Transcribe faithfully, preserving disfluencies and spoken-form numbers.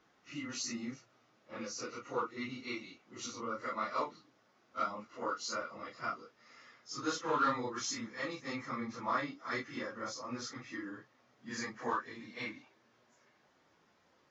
P receive, and it's set to port eighty eighty, which is what I've got my outbound port set on my tablet. So this program will receive anything coming to my I P address on this computer using port eighty eighty.